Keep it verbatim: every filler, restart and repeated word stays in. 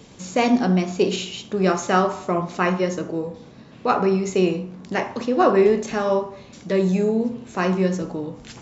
send a message to yourself from five years ago, what will you say? Like okay, what will you tell the you five years ago?